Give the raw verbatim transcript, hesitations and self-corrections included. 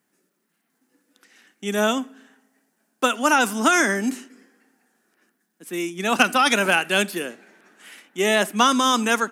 You know? But what I've learned, see, you know what I'm talking about, don't you? Yes, my mom never